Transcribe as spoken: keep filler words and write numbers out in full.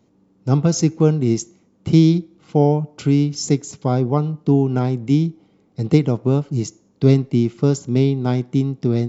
Number sequence is T four three six five one two nine D and date of birth is twenty-first May nineteen twenty